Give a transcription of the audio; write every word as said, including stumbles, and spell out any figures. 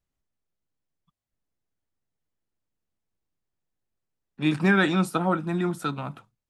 الاثنين رايقين الصراحه، والاثنين ليهم استخداماتهم.